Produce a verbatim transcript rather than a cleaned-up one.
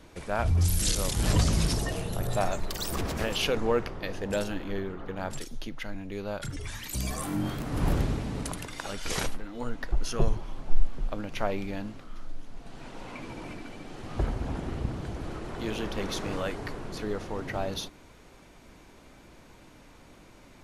like that. You go like that. And it should work. If it doesn't, you're gonna have to keep trying to do that. Like it didn't work, so I'm gonna try again. Usually takes me like three or four tries.